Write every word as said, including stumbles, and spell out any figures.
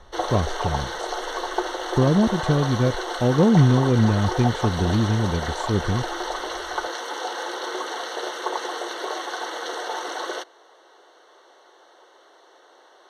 Frost Giants. For I want to tell you that, although no one now thinks of believing that the serpent